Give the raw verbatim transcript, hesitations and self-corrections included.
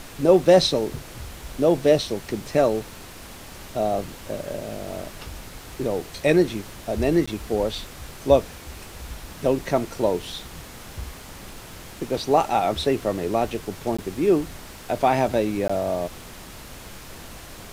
no vessel, no vessel can tell, uh, uh, you know, energy, an energy force, look, don't come close. Because lo I'm saying from a logical point of view, if I have a uh,